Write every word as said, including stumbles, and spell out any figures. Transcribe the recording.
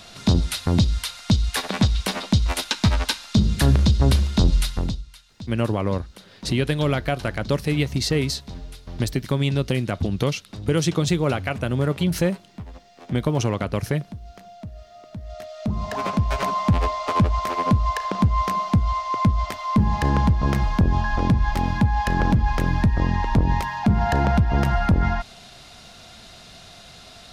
Menor valor. Si yo tengo la carta catorce y dieciséis, me estoy comiendo treinta puntos, pero si consigo la carta número quince, me como solo catorce.